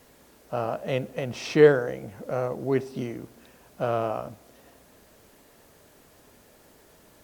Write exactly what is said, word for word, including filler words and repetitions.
uh, and, and sharing uh, with you. Uh,